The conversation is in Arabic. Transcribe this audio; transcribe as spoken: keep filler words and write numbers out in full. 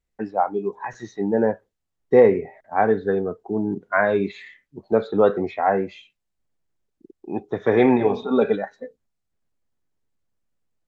عايز اعمله، حاسس ان انا تايه، عارف زي ما تكون عايش وفي نفس الوقت مش عايش. انت فاهمني؟ وصل لك الاحساس؟